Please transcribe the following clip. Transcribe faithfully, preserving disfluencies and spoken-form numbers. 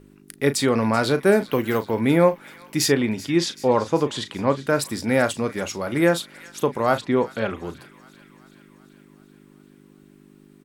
Έτσι ονομάζεται το γυροκομείο της ελληνικής ορθόδοξης κοινότητας της Νέας Νότιας Ουαλίας στο προάστιο Elwood.